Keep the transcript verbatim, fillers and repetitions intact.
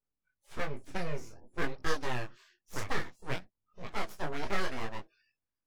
from things, from other stuff. That's the reality of it.